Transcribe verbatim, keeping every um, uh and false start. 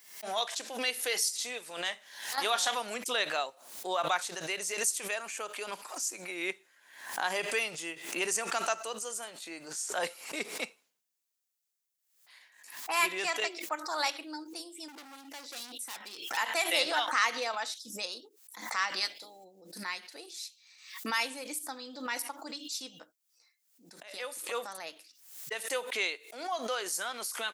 Um rock tipo meio festivo, né? Uhum. E eu achava muito legal a batida deles, e eles tiveram um show que eu não consegui ir. Arrependi. E eles iam cantar todas as antigas. Aí... É, aqui até que em Porto Alegre não tem vindo muita gente, sabe? Até veio a Tária, eu acho que veio. A Tária do, do Nightwish. Mas eles estão indo mais pra Curitiba do que eu, Porto eu, Alegre. Deve ter o quê? Um ou dois anos que uma